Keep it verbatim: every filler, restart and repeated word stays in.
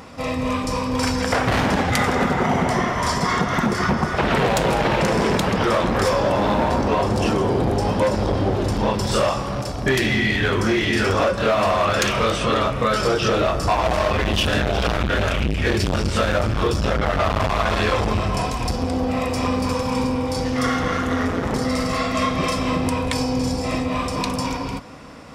Vira vira dai prasvara prajvala avichaya gana kesmansaya krutagana ayam